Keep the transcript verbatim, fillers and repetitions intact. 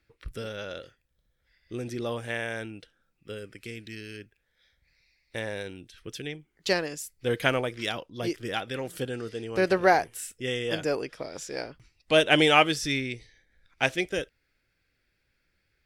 the Lindsay Lohan, the the gay dude, and what's her name? Janice. They're kind of like the out, like the out, they don't fit in with anyone. They're the rats. Yeah, yeah, yeah. In Deadly Class, yeah. But I mean, obviously, I think that